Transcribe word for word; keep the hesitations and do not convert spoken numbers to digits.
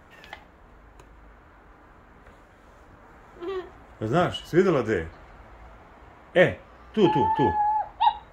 Znaš, svidjela te? E, tu, tu, tu.